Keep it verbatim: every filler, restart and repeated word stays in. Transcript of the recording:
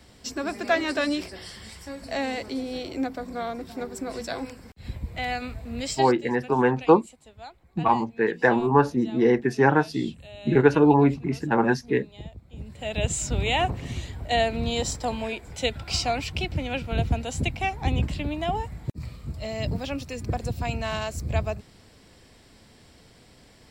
Nowe pytania do nich i na pewno, na pewno wezmę udział. Hoy, en este momento, vamos, te, te abrumas y, y ahí te cierras y, y creo que es algo muy difícil, la verdad es que... interesuje. Nie jest to mój typ książki, ponieważ wolę fantastykę, a nie kryminały. Uważam, że to jest bardzo fajna sprawa.